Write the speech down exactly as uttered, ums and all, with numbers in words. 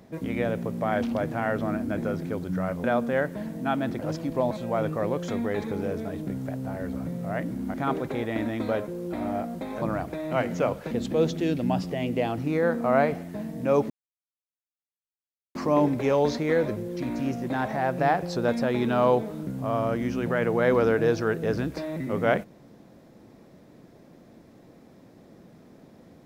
You got to put bias ply tires on it, and that does kill the drive out there. Not meant to keep rolling. This is why the car looks so great, is because it has nice big fat tires on it. All right, not complicate anything, but uh, run around. All right, so it's supposed to. The Mustang down here. All right, no chrome gills here. The G Ts did not have that, so that's how you know uh, usually right away whether it is or it isn't. Okay.